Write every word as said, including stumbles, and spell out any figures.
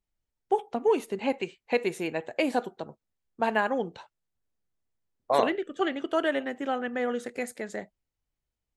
Mutta muistin heti, heti siinä, että ei satuttanut. Mä näen unta. Se ah. oli, niinku, se oli niinku todellinen tilanne. Meillä oli se kesken se